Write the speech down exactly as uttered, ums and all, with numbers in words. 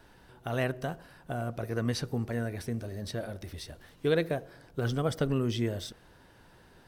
alerta eh, perquè també s'acompanya d'aquesta intel·ligència artificial. Jo crec que les noves tecnologies